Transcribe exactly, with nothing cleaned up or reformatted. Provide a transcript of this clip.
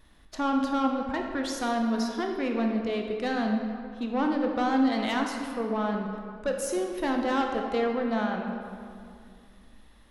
Tom Tom the piper's son was hungry when the day begun. He wanted a bun and asked for one, but soon found out that there were none.